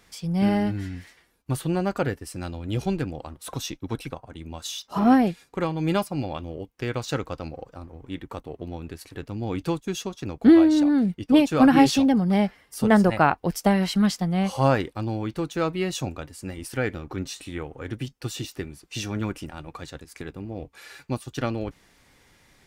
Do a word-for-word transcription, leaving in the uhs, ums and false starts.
しね。うん。まあ、そんな中でですね、あの、日本でも、あの、少し動きがありまして、はい。これ、あの、皆さんも、あの、追っていらっしゃる方も、あの、いるかと思うんですけれども、伊藤忠商事の子うん会社、うんうん。伊藤ね、忠こアのビエー配ショ信ン。でもね、そうで何す度ね。かお伝えをしましたね。はい。あの、伊藤忠アビエーションがですね、イスラエルの軍事企業、エルビットシステムズ、非常に大きなあの会社ですけれども、まあ、そちらの